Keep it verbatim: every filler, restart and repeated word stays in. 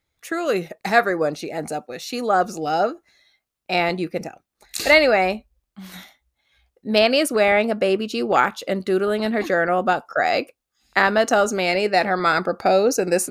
truly everyone she ends up with. She loves love, and you can tell. But anyway, Manny is wearing a Baby G watch and doodling in her journal about Craig. Emma tells Manny that her mom proposed, and this